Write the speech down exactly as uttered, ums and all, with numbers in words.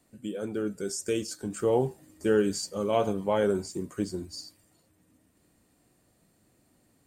be under the state's control, there is a lot of violence in prisons.